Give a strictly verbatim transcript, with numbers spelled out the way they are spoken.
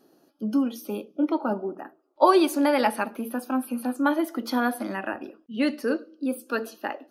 dulce, un poco aguda. Hoy es una de las artistas francesas más escuchadas en la radio, YouTube y Spotify.